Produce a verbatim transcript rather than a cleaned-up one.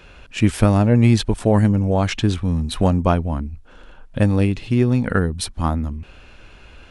She fell on her knees before him and washed his wounds one by one, and laid healing herbs upon them.